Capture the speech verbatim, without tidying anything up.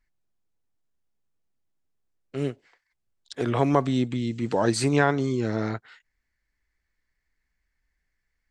مم. اللي هم بي بي بيبقوا عايزين يعني.